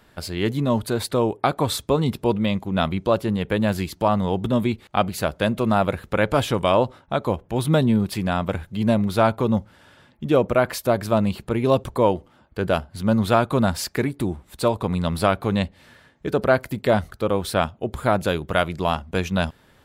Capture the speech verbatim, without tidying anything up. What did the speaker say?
S jedinou cestou, ako splniť podmienku na vyplatenie peňazí z plánu obnovy, aby sa tento návrh prepašoval ako pozmeňujúci návrh k inému zákonu. Ide o prax tzv. Prílepkov, teda zmenu zákona skrytú v celkom inom zákone. Je to praktika, ktorou sa obchádzajú pravidlá bežného